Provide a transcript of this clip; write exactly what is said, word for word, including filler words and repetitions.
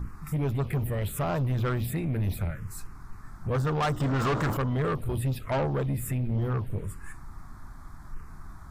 he was looking for a sign. He's already seen many signs. It wasn't like he was looking for miracles. He's already seen miracles.